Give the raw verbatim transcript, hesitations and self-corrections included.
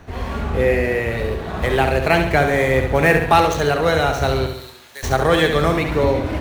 eh, en la retranca de poner palos en las ruedas al desarrollo económico